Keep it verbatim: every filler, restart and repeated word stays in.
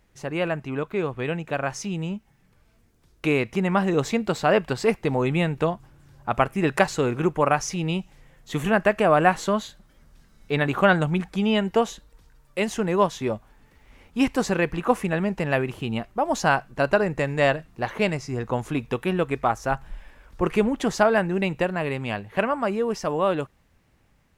Sería el antibloqueos Verónica Razzini, que tiene más de doscientos adeptos. Este movimiento, a partir del caso del grupo Razzini, sufrió un ataque a balazos en Arijón al dos mil quinientos en su negocio. Y esto se replicó finalmente en la Virginia. Vamos a tratar de entender la génesis del conflicto, qué es lo que pasa, porque muchos hablan de una interna gremial. Germán Mayeu es abogado de los